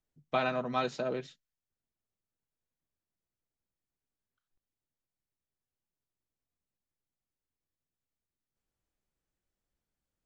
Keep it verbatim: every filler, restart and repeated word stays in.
paranormal, ¿sabes?